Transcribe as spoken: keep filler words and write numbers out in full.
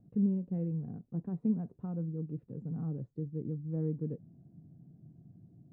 communicating that. Like, I think that's part of your gift as an artist, is that you're very good at